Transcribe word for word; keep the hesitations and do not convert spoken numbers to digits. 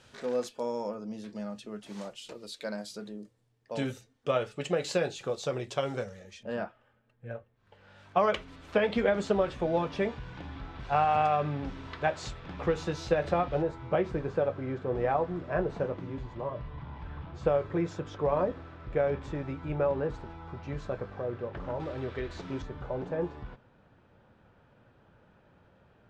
The Les Paul or the Music Man on tour too much, so this kind of has to do both. Do both, which makes sense. You've got so many tone variations. Yeah. Yeah. All right. Thank you ever so much for watching. Um, that's Chris's setup, and it's basically the setup we used on the album and the setup he uses live. So please subscribe. Go to the email list at produce like a pro dot com and you'll get exclusive content.